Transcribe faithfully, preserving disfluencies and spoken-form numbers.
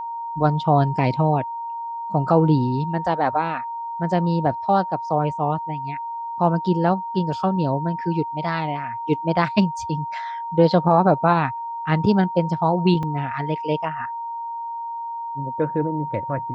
บอนชอนไก่ทอดของเกาหลีมันจะแบบว่ามันจะมีแบบทอดกับซอยซอสอะไรเงี้ยพอมากินแล้วกินกับข้าวเหนียวมันคือหยุดไม่ได้เลยค่ะหยุดไม่ได้จริงๆโดยเฉพาะแบบว่าอันที่มันเป็นเฉพาะวิงอ่ะอันเล็กๆอะค่ะ อืมก็คือไม่มีไก่ทอด